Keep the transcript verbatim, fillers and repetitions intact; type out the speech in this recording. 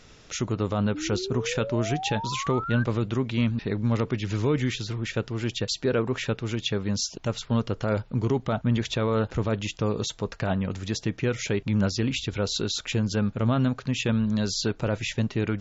przygotowane przez Ruch Światło-Życie. Zresztą Jan Paweł drugi, jakby można powiedzieć, wywodził się z Ruchu Światło-Życie, wspierał Ruch Światło-Życie, więc ta wspólnota, ta grupa będzie chciała prowadzić to spotkanie o dwudziestej pierwszej. Gimnazjaliści wraz z księdzem Romanem Knysiem z parafii Świętej Rodziny